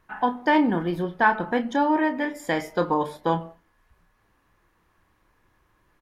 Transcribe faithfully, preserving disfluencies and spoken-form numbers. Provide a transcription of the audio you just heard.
Ottenne un risultato peggiore del sesto posto.